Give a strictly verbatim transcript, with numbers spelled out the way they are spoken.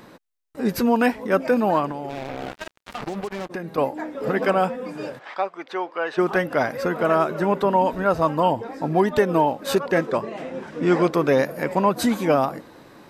いつもねやってるのはあのぼんぼりの点灯、それから各町会商店会、それから地元の皆さんの模擬店の出店ということで、この地域が